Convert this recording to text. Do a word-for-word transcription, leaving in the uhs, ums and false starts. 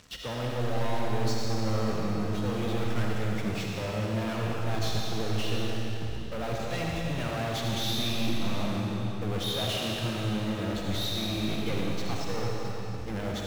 going along with summer, and employees are kind of in control now of that situation. But I think, you know, as we see um, the recession coming in, as we see it getting tougher, you know,